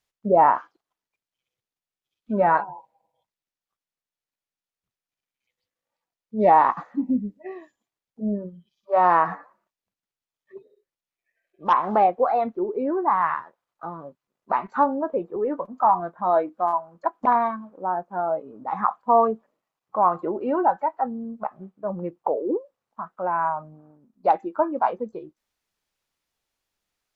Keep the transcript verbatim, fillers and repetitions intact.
Dạ, dạ, dạ, ừ, dạ. Bạn bè của em chủ yếu là ờ, bạn thân á thì chủ yếu vẫn còn là thời còn cấp ba và thời đại học thôi. Còn chủ yếu là các anh bạn đồng nghiệp cũ hoặc là dạ chỉ có như vậy thôi chị.